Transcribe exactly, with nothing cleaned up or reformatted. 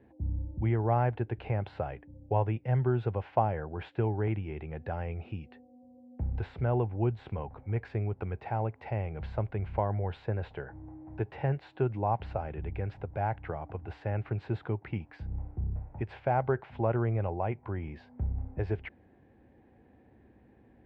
We arrived at the campsite while the embers of a fire were still radiating a dying heat. The smell of wood smoke mixing with the metallic tang of something far more sinister, the tent stood lopsided against the backdrop of the San Francisco peaks, its fabric fluttering in a light breeze, as if